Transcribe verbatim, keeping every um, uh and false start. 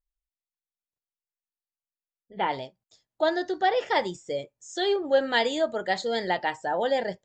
Dale. Cuando tu pareja dice, soy un buen marido porque ayudo en la casa, vos le respondes,